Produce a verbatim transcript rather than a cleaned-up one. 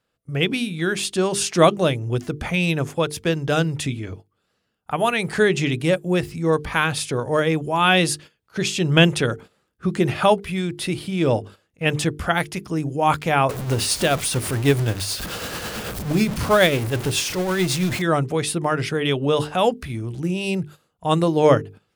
Maybe you're still struggling with the pain of what's been done to you. I want to encourage you to get with your pastor or a wise Christian mentor who can help you to heal and to practically walk out the steps of forgiveness. We pray that the stories you hear on Voice of the Martyrs Radio will help you lean on the Lord